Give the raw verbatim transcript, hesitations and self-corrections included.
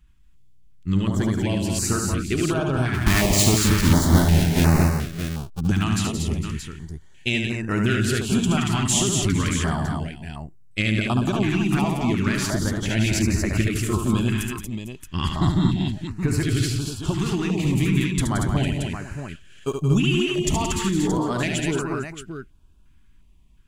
And the one thing it involves is certainty. It would rather have certainty than uncertainty. And or there's a huge amount of uncertainty right now. Right now. And I'm going to leave out the arrest of that Chinese executive for a minute. Because um, it was a little inconvenient to my point. We talked to an expert